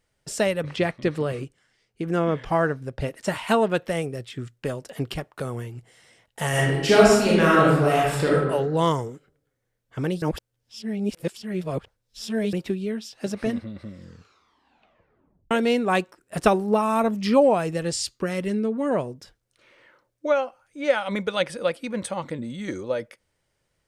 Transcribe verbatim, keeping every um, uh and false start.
say it objectively, even though I'm a part of the pit. It's a hell of a thing that you've built and kept going. And just the amount of laughter alone. How many? No, thirty-two years has it been? You know what I mean? Like, it's a lot of joy that is spread in the world. Well, yeah. I mean, but like, like even talking to you, like,